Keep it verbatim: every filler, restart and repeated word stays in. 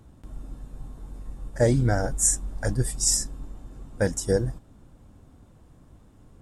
Ahimaatz a deux fils, Paltiel